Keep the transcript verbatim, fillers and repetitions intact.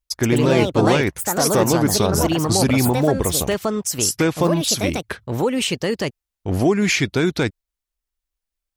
Скалина пылает, становится зримым образом. Стефан Цвейг. Стефан Цвейг. Волю считают одним. Волю считают одним.